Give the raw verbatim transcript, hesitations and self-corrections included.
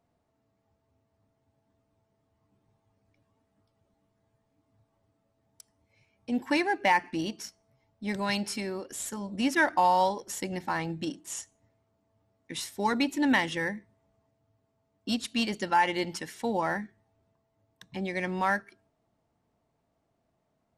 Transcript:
In quaver backbeat, you're going to, so these are all signifying beats. There's four beats in a measure. Each beat is divided into four, and you're going to mark